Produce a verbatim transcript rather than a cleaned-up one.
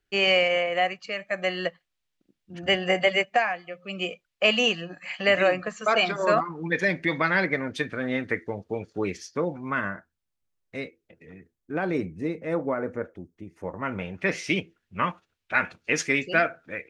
e la ricerca del, del, del dettaglio, quindi è lì l'errore in questo Faccio senso? Un esempio banale che non c'entra niente con, con questo, ma è, eh, la legge è uguale per tutti, formalmente sì, no? Tanto è scritta, sì. eh,